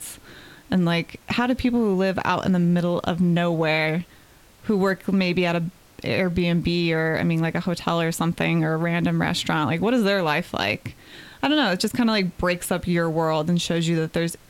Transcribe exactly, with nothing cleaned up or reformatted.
nuts. And like, how do people who live out in the middle of nowhere, who work maybe at a Airbnb or, I mean, like a hotel or something, or a random restaurant, like what is their life like? I don't know. It just kind of like breaks up your world and shows you that there's